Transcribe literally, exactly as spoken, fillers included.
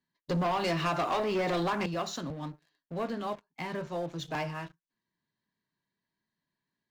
De manlju hawwe allegearre lange jassen oan, huodden op en revolvers by har.